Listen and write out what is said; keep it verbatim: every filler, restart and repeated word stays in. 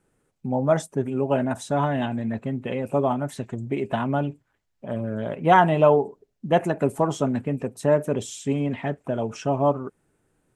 ممارسة اللغة نفسها، يعني انك انت ايه تضع نفسك في بيئة عمل. آه يعني لو جات لك الفرصة انك انت تسافر الصين حتى لو شهر،